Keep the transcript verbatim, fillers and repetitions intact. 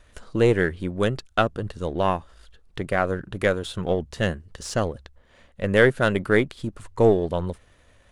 Later he went up into the loft to gather together some old tin to sell it, and there he found a great heap of gold on the floor.